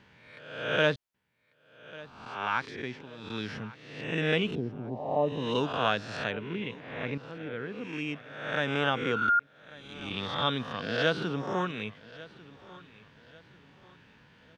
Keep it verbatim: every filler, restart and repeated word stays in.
Lack spatial resolution. In many cases, it's hard to localize the site of bleeding. I can tell you there is a bleed, but I may not be able to see where the bleeding is coming from. And just as importantly,